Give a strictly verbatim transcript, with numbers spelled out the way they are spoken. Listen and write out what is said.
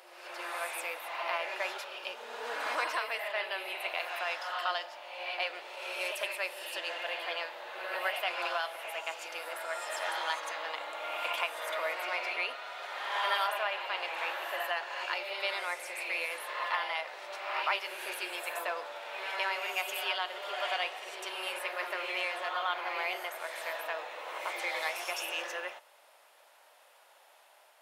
So it's uh, great. It, more time I spend on music outside college. Um, you know, it takes away from studying, but it kind of it works out really well because I get to do this orchestra as an elective and it, it counts towards my degree. And then also I find it great because uh, I've been in orchestras for years and uh, I didn't pursue music, so you know, I wouldn't get to see a lot of the people that I did music with over the years, and a lot of them are in this orchestra, so that's really nice to get to see each other.